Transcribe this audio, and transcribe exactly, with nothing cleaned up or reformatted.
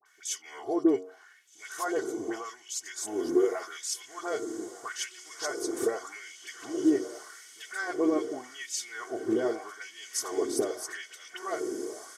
восьмого году на хвалях белорусской службы «Радио Свобода» пачалі гучаць фрагменты кнігі, якая была унесена ў план выдавецтва мастацкая літаратура